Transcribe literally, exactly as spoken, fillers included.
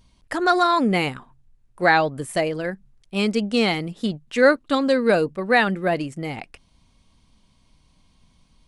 "Come along now," growled the sailor, and again he jerked on the rope around Ruddy's neck.